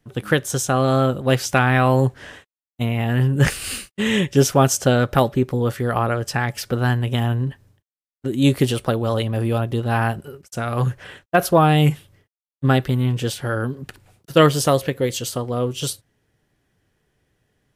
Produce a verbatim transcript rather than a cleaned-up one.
the Crit Sissela lifestyle and just wants to pelt people with your auto attacks. But then again, you could just play William if you want to do that. So that's why, in my opinion, just her Thrower Sissela's pick rate's just so low. Just